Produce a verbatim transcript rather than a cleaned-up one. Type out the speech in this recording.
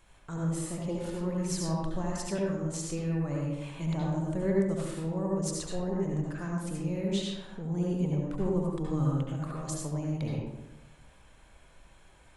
On the second floor he saw plaster on the stairway, and on the third the floor was torn and the concierge lay in a pool of blood across the landing.